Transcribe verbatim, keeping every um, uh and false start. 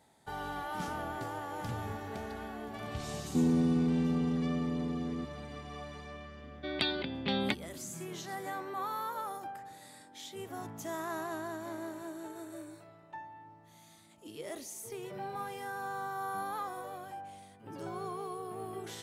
Jer si želja mog života, jer si moja